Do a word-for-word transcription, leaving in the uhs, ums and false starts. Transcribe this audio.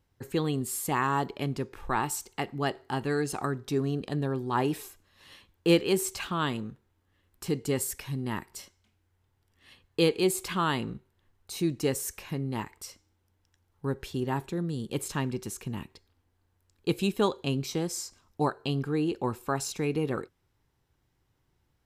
feeling sad and depressed at what others are doing in their life, it is time to disconnect. It is time to disconnect. Repeat after me. It's time to disconnect. If you feel anxious or angry or frustrated or